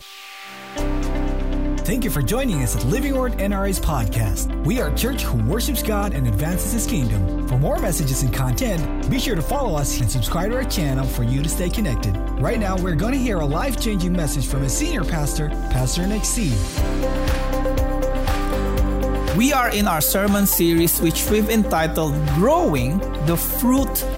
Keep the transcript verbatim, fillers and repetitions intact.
Thank you for joining us at Living Word N R A's podcast. We are a church who worships God and advances His kingdom. For more messages and content, be sure to follow us and subscribe to our channel for you to stay connected. Right now, we're going to hear a life-changing message from a senior pastor, Pastor Nick C. We are in our sermon series, which we've entitled Growing the Fruit